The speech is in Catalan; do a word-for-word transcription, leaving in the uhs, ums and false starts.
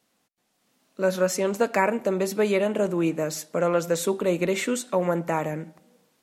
Les racions de carn també es veieren reduïdes, però les de sucre i greixos augmentaren.